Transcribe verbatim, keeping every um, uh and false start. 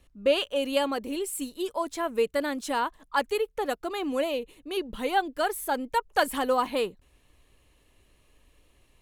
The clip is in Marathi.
बे एरियामधील सी ई ओ.च्या वेतनांच्या अतिरिक्त रकमेमुळे मी भयंकर संतप्त झालो आहे.